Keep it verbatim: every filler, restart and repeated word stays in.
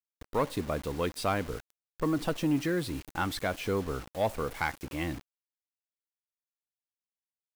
Brought to you by Deloitte Cyber. From Metuchen, New Jersey, I'm Scott Schober, author of Hacked Again.